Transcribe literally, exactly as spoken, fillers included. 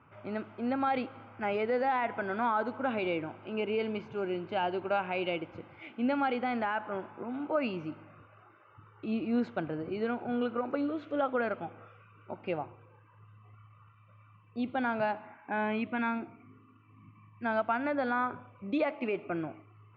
இந்த இந்த மாதிரி நான் எதை எதை ஆட் பண்ணனோ அது கூட ஹைட் ஆகிடும். இங்கே ரியல்மி ஸ்டோர் இருந்துச்சு, அது கூட ஹைட் ஆகிடுச்சு. இந்த மாதிரி தான் இந்த ஆப் ரொம்ப ஈஸி யூஸ் பண்ணுறது. இது உங்களுக்கு ரொம்ப யூஸ்ஃபுல்லாக கூட இருக்கும். ஓகேவா? இப்போ நாங்கள் இப்போ நாங்கள் நாங்கள் பண்ணதெல்லாம் டீஆக்டிவேட் பண்ணோம்.